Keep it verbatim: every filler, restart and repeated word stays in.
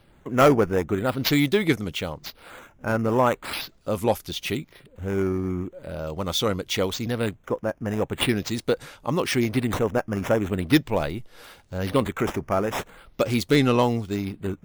know whether they're good enough until you do give them a chance. And the likes of Loftus-Cheek, who, uh, when I saw him at Chelsea, never got that many opportunities, but I'm not sure he did himself that many favours when he did play. Uh, he's gone to Crystal Palace, but he's been along the, the,